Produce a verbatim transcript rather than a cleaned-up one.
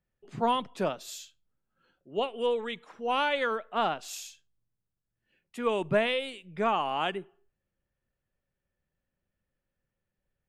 prompt us, what will require us to obey God